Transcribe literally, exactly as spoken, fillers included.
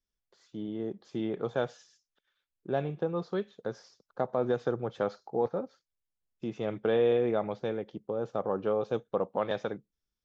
Sí, sí, o sea, s- la Nintendo Switch es capaz de hacer muchas cosas si siempre, digamos, el equipo de desarrollo se propone hacer